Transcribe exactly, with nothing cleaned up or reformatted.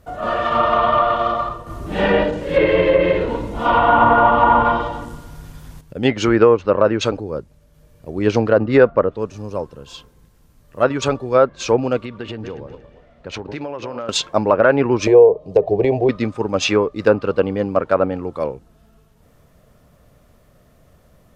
Amics oïdors de Ràdio Sant Cugat, avui és un gran dia per a tots nosaltres. Ràdio Sant Cugat som un equip de gent jove, que sortim a les zones amb la gran il·lusió de cobrir un buit d'informació i d'entreteniment marcadament local.